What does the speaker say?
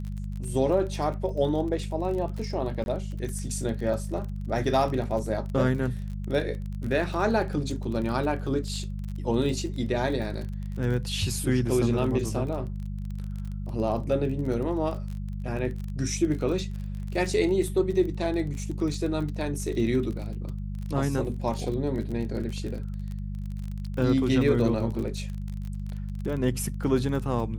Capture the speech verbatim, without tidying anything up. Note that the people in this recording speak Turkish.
Zora çarpı on on beş falan yaptı şu ana kadar eskisine kıyasla. Belki daha bile fazla yaptı. Aynen. Ve ve hala kılıcı kullanıyor. Hala kılıç onun için ideal yani. Evet, Shisui'ydi kılıcından birisi hala. Valla adlarını bilmiyorum ama yani güçlü bir kılıç. Gerçi en iyisi o, bir de bir tane güçlü kılıçlarından bir tanesi eriyordu galiba. Aynen. Aslanı parçalanıyor muydu? Neydi öyle bir şeydi. Evet, İyi hocam, geliyordu ona o kılıç. Yani eksik kılıcını tamamlıyor.